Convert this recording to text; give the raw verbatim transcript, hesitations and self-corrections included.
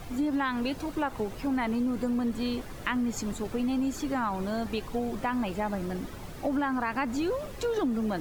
जेब्ला आं बे थफ्लाखौ खेवनानै नुदोंमोन दि आंनिसिम सफैनायनि सिगाङावनो बेखौ दांनाय जाबायमोन अब्ला आं रागा दिउ दिउ जोंदोंमोन।